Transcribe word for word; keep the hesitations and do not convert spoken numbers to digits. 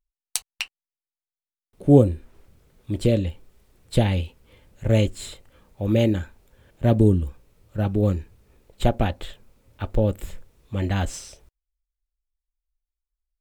kuon, mchele, chai, rech, omena, rabolo, rabuon, chapat, apoth, mandas.